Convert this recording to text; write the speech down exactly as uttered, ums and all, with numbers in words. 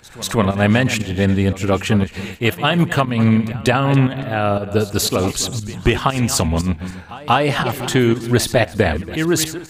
And I mentioned it in the introduction. If I'm coming down uh, the, the slopes behind someone, I have to respect them, irres